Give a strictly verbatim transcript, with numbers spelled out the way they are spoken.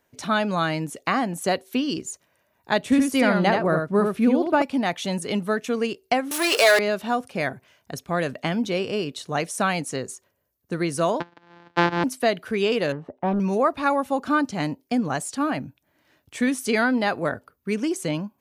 timelines, and set fees. At Truth Serum Network, we're fueled by connections in virtually every area of healthcare as part of M J H Life Sciences. The result? Fed creative and more powerful content in less time. Truth Serum Network, releasing